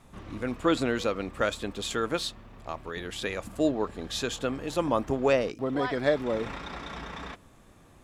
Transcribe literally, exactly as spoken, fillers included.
Even prisoners have been pressed into service. Operators say a full working system is a month away. We're making headway.